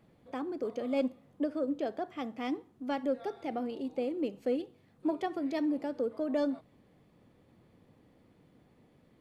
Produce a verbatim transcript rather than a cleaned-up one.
tám mươi tuổi trở lên được hưởng trợ cấp hàng tháng và được cấp thẻ bảo hiểm y tế miễn phí. một trăm phần trăm người cao tuổi cô đơn